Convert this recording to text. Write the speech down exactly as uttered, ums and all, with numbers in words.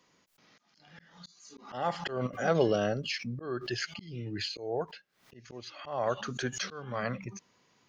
After an avalanche buried the skiing resort, it was hard to determine its